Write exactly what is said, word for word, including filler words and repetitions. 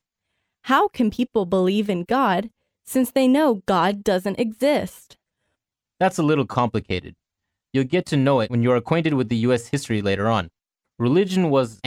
How can people believe in God since they know God doesn't exist? That's a little complicated. You'll get to know it when you're acquainted with the U S history later on. Religion was